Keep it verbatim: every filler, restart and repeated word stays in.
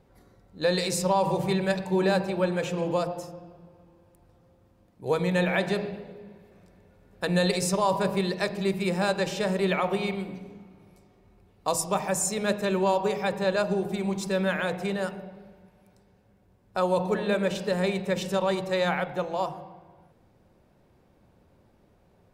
لا الإسراف في المأكولات والمشروبات. ومن العجب أن الإسراف في الأكل في هذا الشهر العظيم أصبح السمة الواضحة له في مجتمعاتنا. أو كلما اشتهيت اشتريت يا عبد الله.